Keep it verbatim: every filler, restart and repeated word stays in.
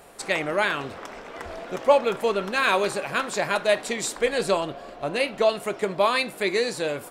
game around. The problem for them now is that Hampshire had their two spinners on and they'd gone for combined figures of